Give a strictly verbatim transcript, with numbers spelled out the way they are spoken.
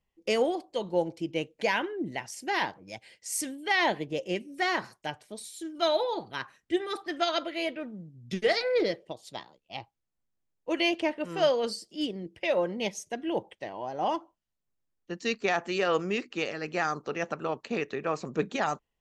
är återgång till det gamla Sverige. Sverige är värt att försvara. Du måste vara beredd att dö för Sverige. Och det kanske mm. för oss in på nästa block då, eller? Det tycker jag att det gör mycket elegant, och detta block heter idag som Begant